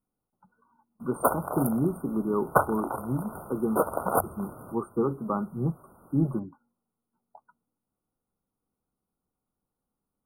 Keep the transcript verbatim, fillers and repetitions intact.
The second music video for Youth Against Racism was directed by Nick Egan.